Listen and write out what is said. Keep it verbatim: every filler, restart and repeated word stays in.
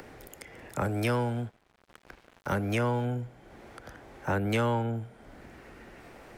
안녕, 안녕, 안녕.